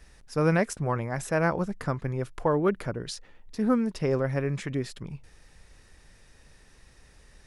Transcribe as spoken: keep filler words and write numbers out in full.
So the next morning I set out with a company of poor woodcutters, to whom the tailor had introduced me.